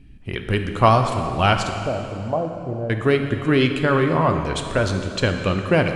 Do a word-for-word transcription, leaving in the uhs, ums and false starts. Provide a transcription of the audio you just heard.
He had paid the cost of the last attempt and might, in a great degree, carry on this present attempt on credit.